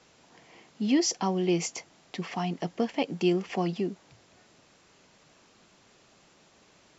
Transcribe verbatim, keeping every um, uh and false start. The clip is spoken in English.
use our list to find a perfect deal for you.